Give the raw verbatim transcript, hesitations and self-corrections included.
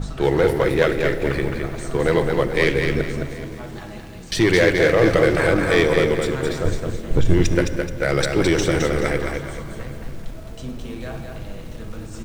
Tuon leffan jälkeen, kun tuon elokuvan eilen ilmeisesti. Siiri äiti Rantanen, hän ei ole ollut sitten syystä täällä studiossa, hän on lähellä.